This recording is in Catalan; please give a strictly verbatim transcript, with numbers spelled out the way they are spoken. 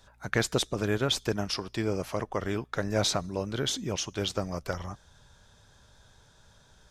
Aquestes pedreres tenen sortida de ferrocarril que enllaça amb Londres i el sud-est d'Anglaterra.